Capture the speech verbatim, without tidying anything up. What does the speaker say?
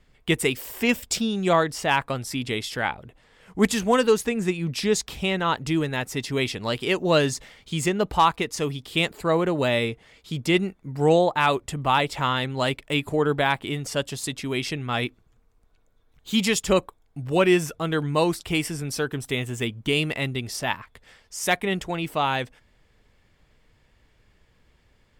gets a fifteen-yard sack on C J Stroud, which is one of those things that you just cannot do in that situation. Like, it was, he's in the pocket, so he can't throw it away. He didn't roll out to buy time like a quarterback in such a situation might. He just took what is, under most cases and circumstances, a game-ending sack. Second and twenty-five.